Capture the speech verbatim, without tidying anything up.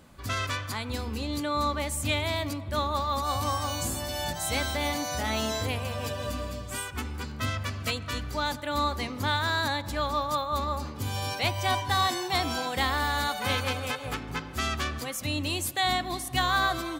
Año mil novecientos setenta y tres, veinticuatro de mayo, fecha tan memorable, pues viniste buscando